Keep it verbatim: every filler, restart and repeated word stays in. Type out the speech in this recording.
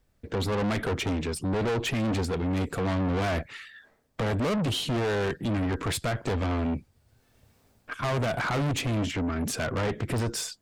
those little micro changes, little changes that we make along the way. But I'd love to hear, you know, your perspective on how that, how you changed your mindset, right? Because it's,